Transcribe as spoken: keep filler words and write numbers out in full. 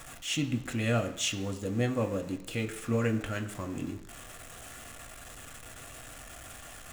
She declared she was the member of a decayed Florentine family.